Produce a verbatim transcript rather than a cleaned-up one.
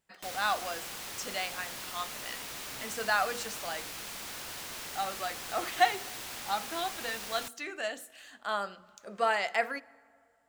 pulled out was, today I'm confident. And so that was just like, I was like, okay, I'm confident, let's do this. Um, but every